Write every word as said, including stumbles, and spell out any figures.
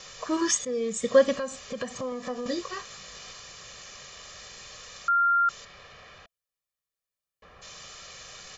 coup, c'est c'est quoi tes, pas tes passe-temps favoris, quoi?